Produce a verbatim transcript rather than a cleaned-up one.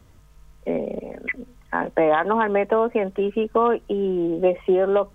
eh, al pegarnos al método científico y decir lo